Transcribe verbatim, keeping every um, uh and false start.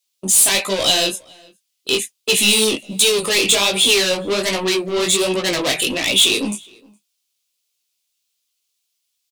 cycle of if if you do a great job here, we're going to reward you and we're going to recognize you.